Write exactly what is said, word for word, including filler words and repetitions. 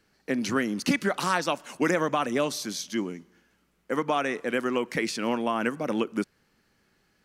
and dreams. Keep your eyes off what everybody else is doing. Everybody at every location, online, everybody look this